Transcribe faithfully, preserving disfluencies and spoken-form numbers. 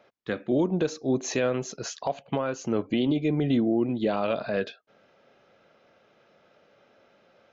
Der Boden des Ozeans ist oftmals nur wenige Millionen Jahre alt.